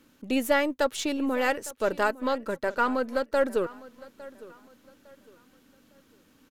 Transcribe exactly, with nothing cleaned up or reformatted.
Design तपशील म्हळ्यार स्पर्धात्मक घटकां मदलो तडजोड.